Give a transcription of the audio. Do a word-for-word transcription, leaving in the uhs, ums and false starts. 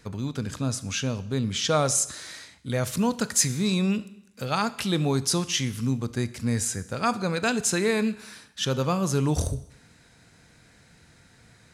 הבריאות הנכנס משה ארבל מש"ס להפנות תקציבים רק למועצות שיבנו בתי כנסת. הרב גם ידע לציין שהדבר הזה לא חוקי.